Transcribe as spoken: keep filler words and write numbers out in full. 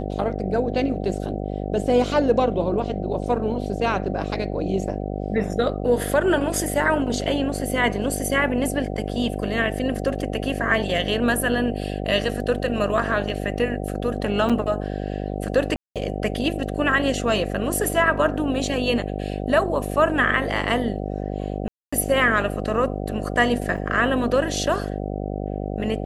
حراره الجو تاني وتسخن. بس هي حل برضه، هو الواحد يوفر له نص ساعه تبقى حاجه كويسه. بالظبط، وفرنا نص ساعة، ومش أي نص ساعة، دي نص ساعة بالنسبة للتكييف. كلنا عارفين إن فاتورة التكييف عالية، غير مثلا آه، غير فاتورة المروحة، غير فاتور- فاتورة اللمبة. فاتورة التكييف بتكون عالية شوية، فالنص ساعة برضو مش هينة. لو وفرنا على الأقل نص ساعة على فترات مختلفة على مدار الشهر من